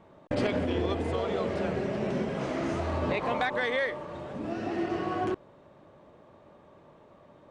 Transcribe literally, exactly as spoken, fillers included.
Check the ellipse audio test. Hey, come back right here.